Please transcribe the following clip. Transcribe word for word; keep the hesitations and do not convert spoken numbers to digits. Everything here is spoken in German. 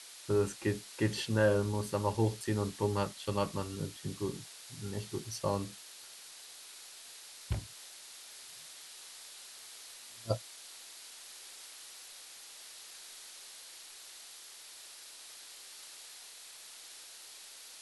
Also, es geht geht schnell, muss einfach hochziehen und bumm, hat schon hat man irgendwie 'n guten 'n echt guten Sound. Ja.